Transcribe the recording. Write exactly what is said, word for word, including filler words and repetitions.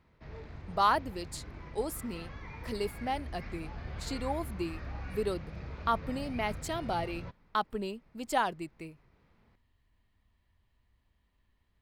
ਬਾਅਦ ਵਿੱਚ, ਉਸ ਨੇ ਖ਼ਲੀਫ਼ਮੈਨ ਅਤੇ ਸ਼ਿਰੋਵ ਦੇ ਵਿਰੁੱਧ ਆਪਣੇ ਮੈਚਾਂ ਬਾਰੇ ਆਪਣੇ ਵਿਚਾਰ ਦਿੱਤੇ।